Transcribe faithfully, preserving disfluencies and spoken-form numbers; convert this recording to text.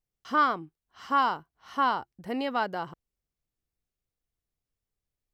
हां, हा, हा, धन्यवादाः।